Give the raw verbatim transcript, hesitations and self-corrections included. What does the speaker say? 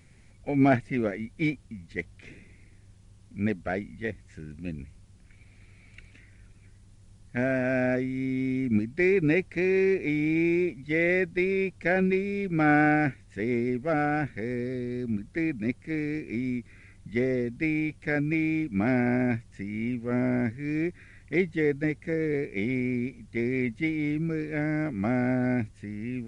我嘛是话一日那白日子民。Ai mide neke i jadi kanima seva he mide neke i jadi kanima seva he e jadi neke i jadi ma ma seva